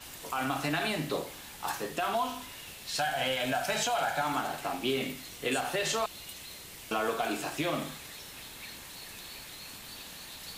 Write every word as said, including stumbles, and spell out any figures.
Almacenamiento. Aceptamos el acceso a la cámara también. El acceso a la localización.